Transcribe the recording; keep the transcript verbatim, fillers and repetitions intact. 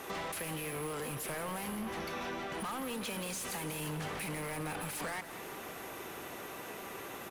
friendly rural environment, Mount Rinjani stunning panorama of rock